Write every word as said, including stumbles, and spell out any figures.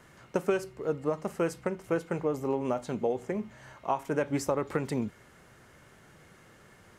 The first, uh, not the first print, the first print was the little nut and bolt thing. After that we started printing